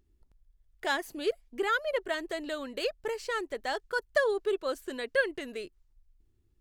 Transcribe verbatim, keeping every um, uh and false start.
కాశ్మీర్ గ్రామీణ ప్రాంతంలో ఉండే ప్రశాంతత కొత్త ఊపిరి పోస్తున్నట్టు ఉంటుంది.